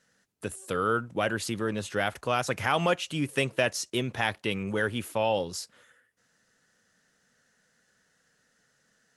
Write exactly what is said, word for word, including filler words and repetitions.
the third wide receiver in this draft class. Like, how much do you think that's impacting where he falls?